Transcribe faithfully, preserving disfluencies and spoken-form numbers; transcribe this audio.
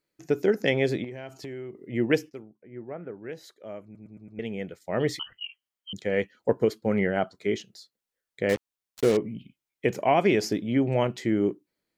The third thing is that you have to you risk the you run the risk of getting into pharmacy, okay, or postponing your applications, okay. So it's obvious that you want to